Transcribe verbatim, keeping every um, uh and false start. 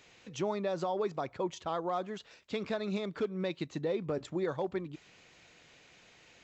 Joined, as always, by Coach Ty Rogers. Ken Cunningham couldn't make it today, but we are hoping to get